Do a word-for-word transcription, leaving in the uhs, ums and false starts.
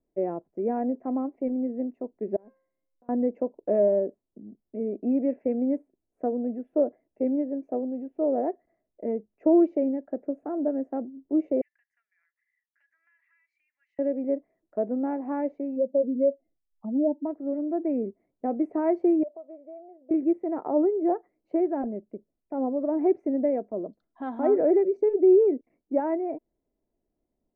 şey yaptı. Yani tamam, feminizm çok güzel. Ben de çok e, e, iyi bir feminist savunucusu, feminizm savunucusu olarak e, çoğu şeyine katılsam da mesela bu şeye başarabilir. Kadınlar her şeyi yapabilir ama yapmak zorunda değil. Ya biz her şeyi yapabildiğimiz bilgisini alınca şey zannettik. Tamam, o zaman hepsini de yapalım. Hı Hayır, hı. öyle bir şey değil. Yani